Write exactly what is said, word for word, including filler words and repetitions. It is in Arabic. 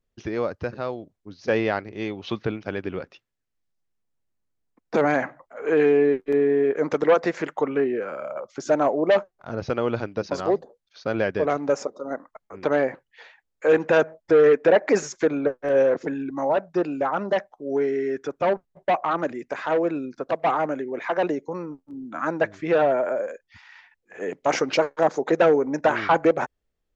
عملت ايه وقتها و- وازاي يعني ايه وصلت اللي انت عليه دلوقتي؟ تمام. إيه إيه انت دلوقتي في الكلية في سنة أولى؟ انا سنه اولى هندسه، نعم. مظبوط. في السنه ولا الاعدادي. هندسة؟ تمام. مم. تمام. انت ت- تركز في ال- في المواد اللي عندك وتطبق عملي، تحاول تطبق عملي، والحاجة اللي يكون عندك مم. فيها باشون، شغف وكده، وان انت مم. حاببها.